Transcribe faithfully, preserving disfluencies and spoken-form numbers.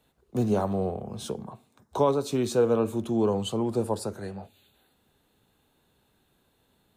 vediamo insomma cosa ci riserverà il futuro. Un saluto e forza Cremo.